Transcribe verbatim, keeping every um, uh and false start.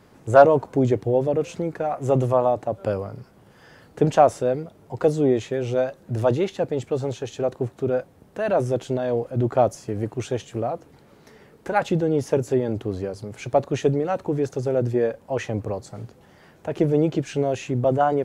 Za rok pójdzie połowa rocznika, za dwa lata pełen. Tymczasem okazuje się, że dwadzieścia pięć procent sześciolatków, które teraz zaczynają edukację w wieku sześciu lat, traci do niej serce i entuzjazm. W przypadku siedmiolatków jest to zaledwie osiem procent. Takie wyniki przynosi badanie